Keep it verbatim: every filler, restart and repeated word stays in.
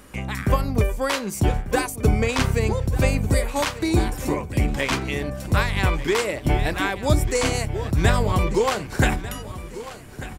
Fun with friends, that's the main thing. Favorite hobby? Probably painting. I am Bear, and I was there, now I'm gone.